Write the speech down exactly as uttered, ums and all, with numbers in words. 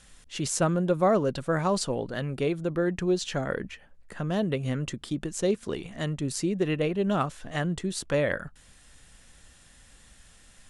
She summoned a varlet of her household and gave the bird to his charge, commanding him to keep it safely, and to see that it ate enough and to spare.